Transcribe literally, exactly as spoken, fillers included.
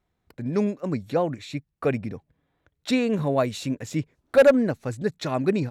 ꯅꯨꯡ ꯑꯃ ꯌꯥꯎꯔꯤꯁꯤ ꯀꯔꯤꯒꯤꯅꯣ? ꯆꯦꯡ-ꯍꯋꯥꯏꯁꯤꯡ ꯑꯁꯤ ꯀꯔꯝꯅ ꯐꯖꯅ ꯆꯥꯝꯒꯅꯤ